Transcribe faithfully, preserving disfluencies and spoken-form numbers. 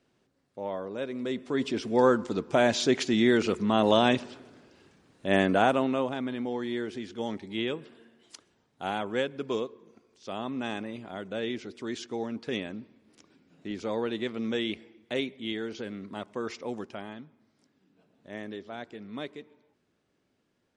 for letting me preach His Word for the past sixty years of my life. And I don't know how many more years He's going to give. I read the book, Psalm ninety, Our Days Are Three Score and Ten. He's already given me eight years in my first overtime. And if I can make it